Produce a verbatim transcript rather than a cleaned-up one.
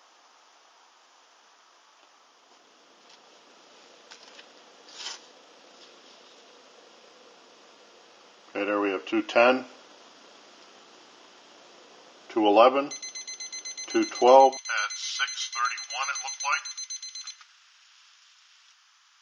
Okay, there we have two ten, two eleven, two twelve, at six thirty-one it looked like.